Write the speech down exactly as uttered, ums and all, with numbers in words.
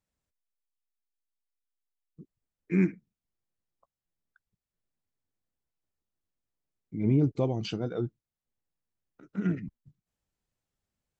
جميل طبعا، شغال قوي.